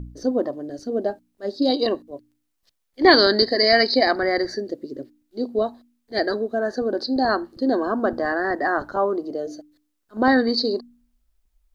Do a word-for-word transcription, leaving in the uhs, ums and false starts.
saboda murna saboda baki ya ƙi kuwa. Ina zaune ni kaɗai, ya rake amarya duk sun tafi gidan. Ni kuwa ina ɗan kukana saboda tunda tuna Muhammad da rana da aka kawo ni gidansa. Amma yau ni ce